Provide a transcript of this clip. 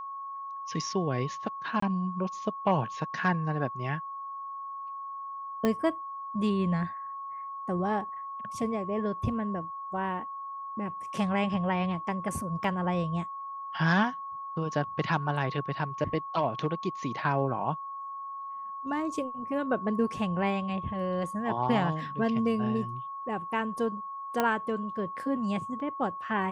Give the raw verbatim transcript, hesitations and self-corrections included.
สวยๆสักคันรถสปอร์ตสักคันอะไรแบบเนี้ยเอ้ยก็ดีนะแต่ว่าฉันอยากได้รถที่มันแบบว่าแบบแข็งแรงแข็งแรงอ่ะกันกระสุนกันอะไรอย่างเงี้ยฮะเธอจะไปทำอะไรเธอไปทำจะไปต่อธุรกิจสีเทาเหรอไม่ฉันคิดว่าแบบมันดูแข็งแรงไงเธอฉันอ๋อแบบเผื่อดูวันแข็งแรหนึ่งมีงแบบการจนจราจนเกิดขึ้นเงี้ยฉันจะได้ปลอดภัย